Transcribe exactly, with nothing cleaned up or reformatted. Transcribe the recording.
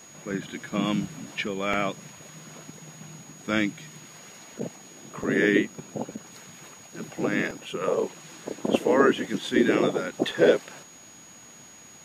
place to come, chill out, think, create, and plan. So as far as you can see down at that tip,